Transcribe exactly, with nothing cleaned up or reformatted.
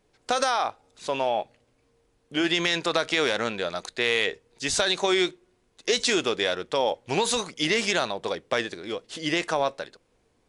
ただそのルーディメントだけをやるんではなくて、実際にこういうエチュードでやるとものすごくイレギュラーな音がいっぱい出てくる。要は入れ替わったりとか。